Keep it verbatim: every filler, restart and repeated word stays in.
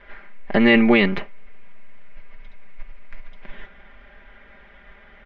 and then wind.